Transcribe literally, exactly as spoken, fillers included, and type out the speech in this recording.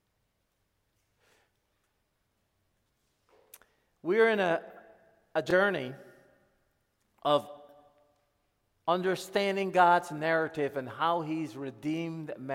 We're in a, a journey of understanding God's narrative and how He's redeemed man.